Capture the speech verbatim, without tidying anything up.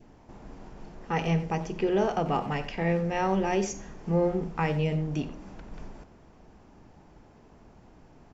I Am particular about My Caramelized Maui Onion Dip